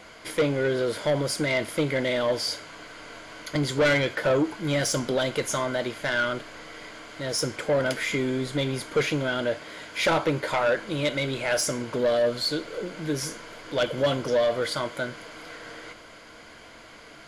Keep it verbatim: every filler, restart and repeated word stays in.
fingers, those homeless man fingernails. And he's wearing a coat. And he has some blankets on that he found. He has some torn up shoes. Maybe he's pushing around a shopping cart. He maybe has some gloves. This like one glove or something.